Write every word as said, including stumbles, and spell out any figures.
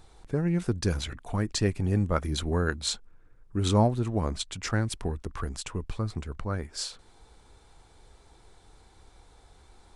Fairy of the Desert, quite taken in by these words, resolved at once to transport the prince to a pleasanter place.